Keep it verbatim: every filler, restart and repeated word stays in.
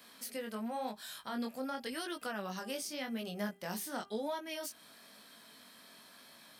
ですけれども、あのこの後夜からは激しい雨になって、明日は大雨予想。